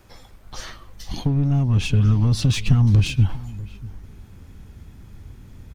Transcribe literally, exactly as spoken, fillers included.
خوبی نباشه، لباسش کم باشه.